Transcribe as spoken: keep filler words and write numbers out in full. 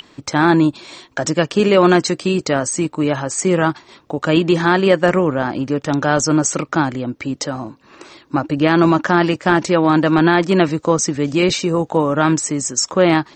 mitaani katika kile wanachokiita siku ya hasira, kukaidi hali ya dharura iliyotangazwa na serikali ya mpito. Mapigano makali kati ya waandamanaji na vikosi vya jeshi huko Ramses Square